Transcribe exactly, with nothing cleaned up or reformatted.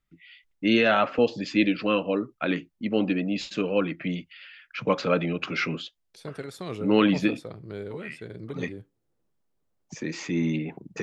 Et à force d'essayer de jouer un rôle, allez, ils vont devenir ce rôle et puis je crois que ça va devenir autre chose. C'est intéressant, j'aime pas penser à ça, mais ouais, c'est une bonne idée. C'est